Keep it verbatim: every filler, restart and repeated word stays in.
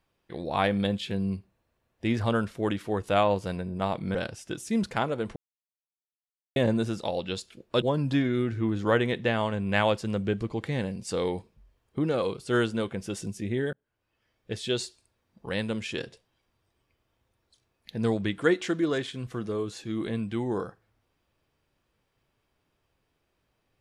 why mention these one hundred forty-four thousand and not rest? It seems kind of important. And this is all just one dude who was writing it down, and now it's in the biblical canon. So who knows? There is no consistency here. It's just random shit. And there will be great tribulation for those who endure.